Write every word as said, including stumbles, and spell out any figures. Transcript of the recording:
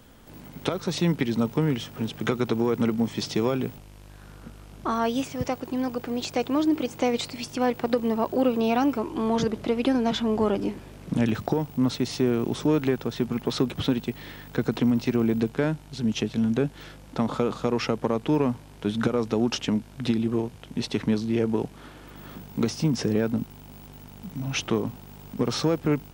Так, со всеми перезнакомились, в принципе, как это бывает на любом фестивале. А если вот так вот немного помечтать, можно представить, что фестиваль подобного уровня и ранга может быть проведен в нашем городе? Легко. У нас есть все условия для этого, все предпосылки. Посмотрите, как отремонтировали ДК. Замечательно, да? Там хор хорошая аппаратура, то есть гораздо лучше, чем где-либо вот из тех мест, где я был. Гостиница рядом. Ну что, рассылай